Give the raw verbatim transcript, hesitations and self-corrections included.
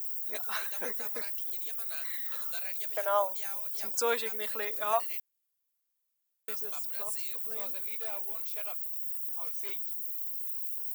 Genau, zum Zoo ist irgendwie ein bisschen, ja, dieses Platzproblem. So, the leader won't shut up. I'll say it.